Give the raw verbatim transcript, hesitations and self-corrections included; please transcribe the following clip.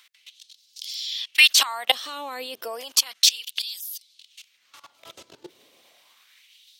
Richard, how are you going to achieve this?